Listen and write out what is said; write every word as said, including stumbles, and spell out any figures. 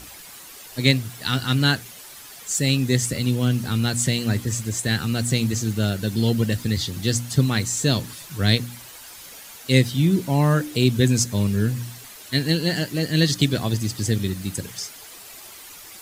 again, I, I'm not saying this to anyone. I'm not saying like this is the stat. I'm not saying this is the, the global definition, just to myself, right? If you are a business owner, and, and, and let's just keep it obviously specifically to detailers.